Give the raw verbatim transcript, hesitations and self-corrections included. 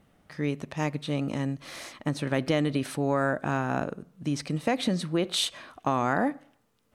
create the packaging and, and sort of identity for uh, these confections, which are